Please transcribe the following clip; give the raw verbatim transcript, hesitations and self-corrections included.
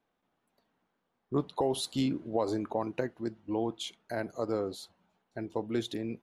Rutkowski was in contact with Bloch and others, and published in